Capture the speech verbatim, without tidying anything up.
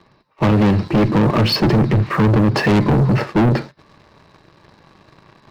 While young people are sitting in front of a table with food.